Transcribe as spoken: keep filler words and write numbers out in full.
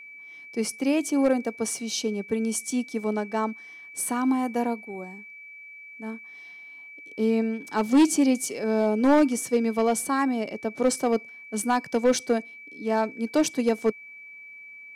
То есть третий уровень — это посвящение, принести к Его ногам самое дорогое. Да? И, а вытереть э, ноги своими волосами — это просто вот знак того, что я не то, что я вот